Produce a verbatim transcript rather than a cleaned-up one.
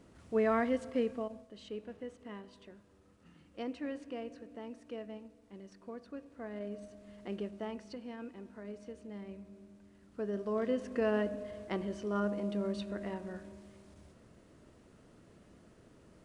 We are his people, the sheep of his pasture. Enter his gates with thanksgiving and his courts with praise, and give thanks to him and praise his name. For the Lord is good, and his love endures forever.